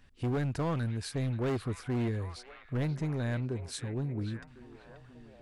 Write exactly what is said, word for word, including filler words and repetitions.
He went on in the same way for three years, renting land and sowing wheat.